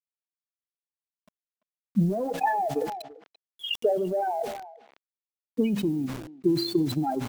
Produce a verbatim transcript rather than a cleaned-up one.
No habit started out thinking this was my